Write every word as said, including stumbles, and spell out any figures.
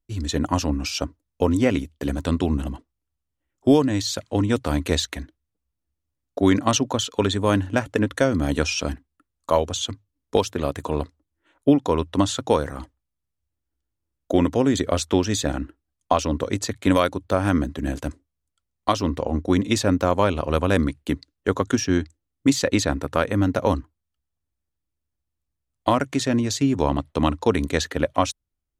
Ihmisen asunnossa on jäljittelemätön tunnelma. Huoneissa on jotain kesken. Kuin asukas olisi vain lähtenyt käymään jossain, kaupassa, postilaatikolla, ulkoiluttamassa koiraa. Kun poliisi astuu sisään, asunto itsekin vaikuttaa hämmentyneeltä. Asunto on kuin isäntää vailla oleva lemmikki, joka kysyy, missä isäntä tai emäntä on. Arkisen ja siivoamattoman kodin keskelle astuu